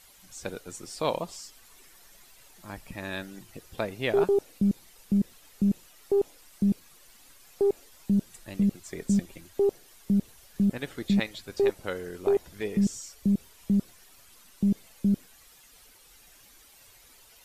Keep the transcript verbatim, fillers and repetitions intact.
set it as the source, I can hit play here, and you can see it syncing. And if we change the tempo like this,